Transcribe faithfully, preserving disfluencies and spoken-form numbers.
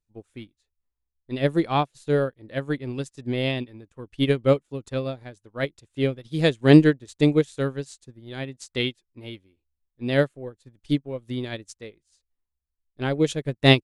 feat. And every officer and every enlisted man in the torpedo boat flotilla has the right to feel that he has rendered distinguished service to the United States Navy, and therefore to the people of the United States. And I wish I could thank